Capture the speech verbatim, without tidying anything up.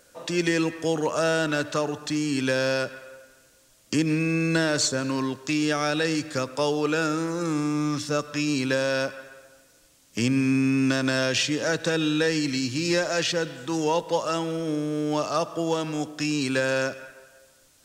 رتل القرآن ترتيلا إنا سنلقي عليك قولا ثقيلا إن ناشئة الليل هي أشد وطئا وأقوم قيلا